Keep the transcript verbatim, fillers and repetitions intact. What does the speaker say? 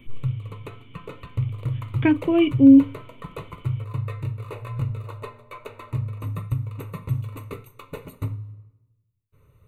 Какой у?